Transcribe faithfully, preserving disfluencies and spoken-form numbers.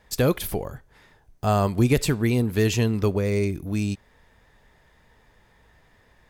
stoked for. Um, we get to re-envision the way we